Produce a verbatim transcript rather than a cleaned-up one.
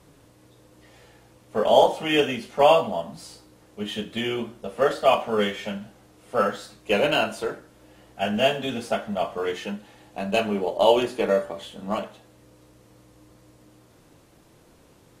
For all three of these problems, we should do the first operation first, get an answer, and then do the second operation, and then we will always get our question right.